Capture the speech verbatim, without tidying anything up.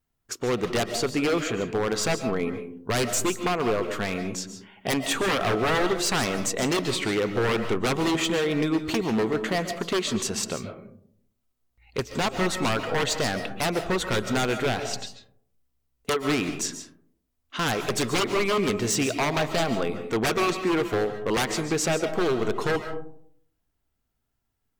explore the depths of the ocean aboard a submarine, ride sleek monorail trains, and tour a world of science and industry aboard the revolutionary new People Mover transportation system. It's not postmarked or stamped, and the postcard's not addressed. It reads, "Hi, it's a great reunion to see all my family. The weather is beautiful, relaxing beside the pool with a cold..."